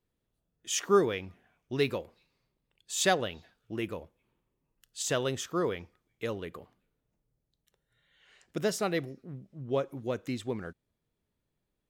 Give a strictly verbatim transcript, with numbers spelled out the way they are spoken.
Screwing, legal. Selling, legal. Selling screwing, illegal. But that's not a, what what these women are.